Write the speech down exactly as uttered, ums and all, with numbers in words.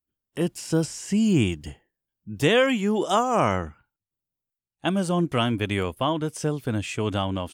It's a seed. There you are! Amazon Prime Video found itself in a showdown of